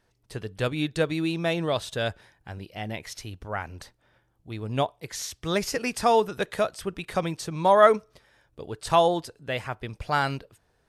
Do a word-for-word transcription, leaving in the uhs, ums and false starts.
to the W W E main roster and the N X T brand. We were not explicitly told that the cuts would be coming tomorrow, but we're told they have been planned